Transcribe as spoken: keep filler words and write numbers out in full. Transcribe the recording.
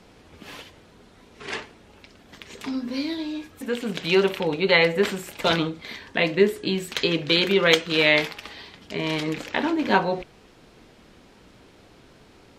I'm very this is beautiful, you guys. This is stunning. Like, this is a baby right here, and I don't think I've opened